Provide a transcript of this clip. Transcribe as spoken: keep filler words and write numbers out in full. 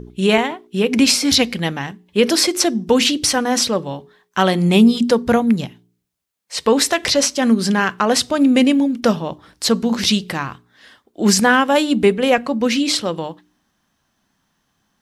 je, je, když si řekneme, je to sice boží psané slovo, ale není to pro mě. Spousta křesťanů zná alespoň minimum toho, co Bůh říká. Uznávají Bibli jako boží slovo,